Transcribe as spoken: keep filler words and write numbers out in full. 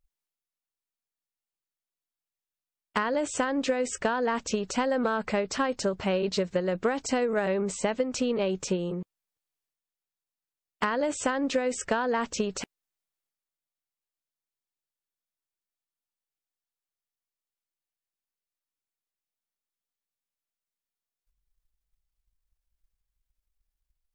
Alessandro Scarlatti Telemaco title page of the libretto Rome seventeen eighteen. Alessandro Scarlatti